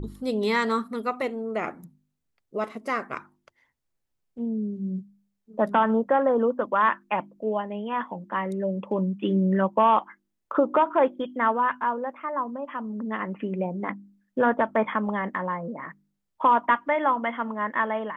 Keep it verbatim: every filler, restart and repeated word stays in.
อย่างเงี้ยเนาะมันก็เป็นแบบวัฏจักรอ่ะอืมอืแต่ตอนนี้มก็เลยรู้สึกว่าแอบกลัวในแง่ของการลงทุนจริงแล้วก็คือก็เคยคิดนะว่าเอาแล้วถ้าเราไม่ทำงานฟรีแลนซ์น่ะเราจะไปทำงานอะไรอ่ะพอตักได้ลองไปทำงานอะไรหลา